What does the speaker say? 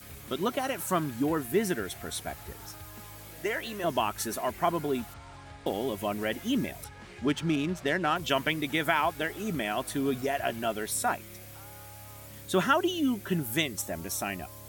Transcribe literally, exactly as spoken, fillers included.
But look at it from your visitors' perspectives. Their email boxes are probably full of unread emails, which means they're not jumping to give out their email to yet another site. So how do you convince them to sign up?